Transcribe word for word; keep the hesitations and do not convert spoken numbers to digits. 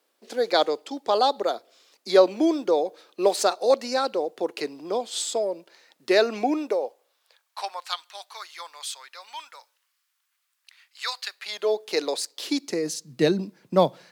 entregado tu palabra y el mundo los ha odiado porque no son del mundo, como tampoco yo no soy del mundo. Yo te pido que los quites del, no,